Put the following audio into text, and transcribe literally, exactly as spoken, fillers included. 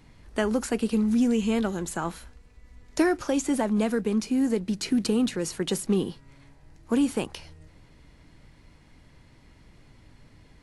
that looks like it can really handle himself. There are places I've never been to that'd be too dangerous for just me. What do you think?